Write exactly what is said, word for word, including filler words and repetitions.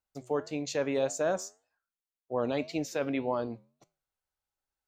fourteen Chevy S S or a nineteen seventy-one